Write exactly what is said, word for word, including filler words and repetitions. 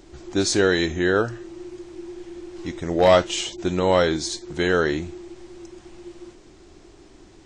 this area here, you can watch the noise vary